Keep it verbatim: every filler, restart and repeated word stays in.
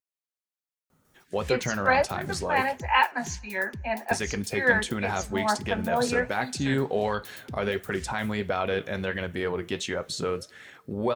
what their turnaround time is like. Is it going to take them two and a half weeks to get an episode back to you, or are they pretty timely about it and they're going to be able to get you episodes well